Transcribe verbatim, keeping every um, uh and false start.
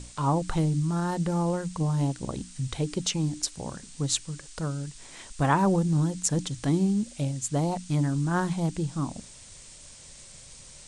"I'll pay my dollar gladly and take a chance for it," whispered a third, "but I wouldn't let such a thing as that enter my happy home."